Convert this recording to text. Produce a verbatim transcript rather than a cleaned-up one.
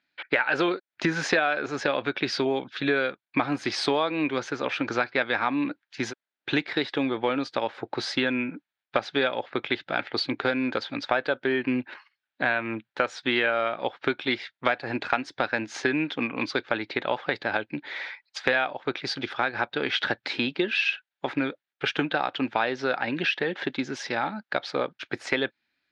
Ja, also dieses Jahr ist es ja auch wirklich so, viele machen sich Sorgen. Du hast jetzt auch schon gesagt, ja, wir haben diese Blickrichtung, wir wollen uns darauf fokussieren, was wir auch wirklich beeinflussen können, dass wir uns weiterbilden, ähm, dass wir auch wirklich weiterhin transparent sind und unsere Qualität aufrechterhalten. Jetzt wäre auch wirklich so die Frage, habt ihr euch strategisch auf eine bestimmte Art und Weise eingestellt für dieses Jahr? Gab es da spezielle